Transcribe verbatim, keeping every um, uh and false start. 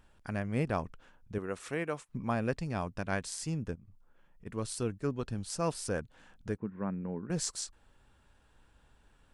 and I made out they were afraid of my letting out that I had seen them. It was Sir Gilbert himself said they could run no risks.